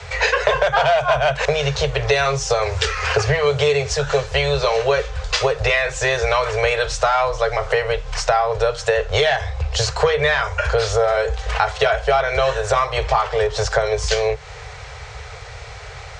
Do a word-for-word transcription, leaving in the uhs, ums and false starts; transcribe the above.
We need to keep it down some, because people are getting too confused on what what dance is and all these made-up styles, like my favorite style, dubstep. Yeah, just quit now, because uh, if y'all don't know, the zombie apocalypse is coming soon.